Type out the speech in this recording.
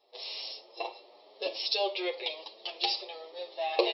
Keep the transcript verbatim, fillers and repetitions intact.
That's still dripping. I'm just going to remove that.